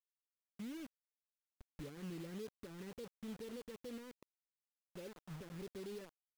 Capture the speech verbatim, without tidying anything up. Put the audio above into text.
त्या मुलाने प्राणातच स्वीकारलं त्याचं नाव. चल बाहेर पडूया.